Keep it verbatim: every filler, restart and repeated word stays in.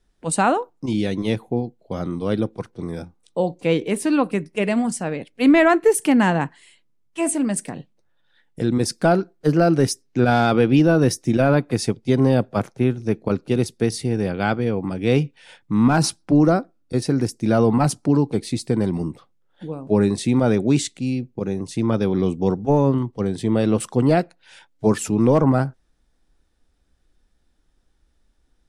¿Posado? Y añejo cuando hay la oportunidad. Ok, eso es lo que queremos saber. Primero, antes que nada, ¿qué es el mezcal? El mezcal es la, des- la bebida destilada que se obtiene a partir de cualquier especie de agave o maguey más pura, es el destilado más puro que existe en el mundo. Wow. Por encima de whisky, por encima de los borbón, por encima de los coñac, por su norma